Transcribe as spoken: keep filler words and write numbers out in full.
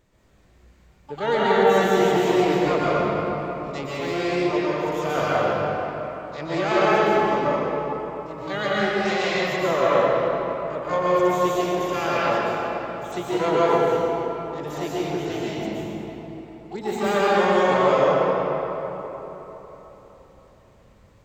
The very nearest cover, a flame of sound, and we are inherently and slow, opposed to seeking silence, seeking oath, and seeking peace. We decide